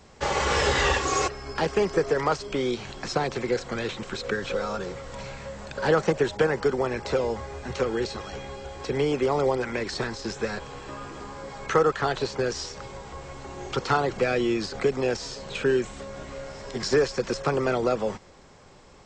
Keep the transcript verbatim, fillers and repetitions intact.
I think that there must be a scientific explanation for spirituality. I don't think there's been a good one until until recently. To me, the only one that makes sense is that proto-consciousness, Platonic values, goodness, truth, exist at this fundamental level.